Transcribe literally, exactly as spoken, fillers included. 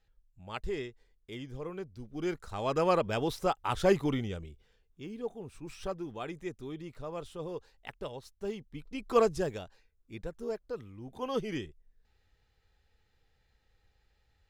মাঠে এই ধরনের দুপুরের খাওয়াদাওয়ার ব্যবস্থা আশাই করিনি আমি। এইরকম সুস্বাদু বাড়িতে তৈরি খাবার সহ একটা অস্থায়ী পিকনিক করার জায়গা, এটা তো একটা লুকোনো হীরে!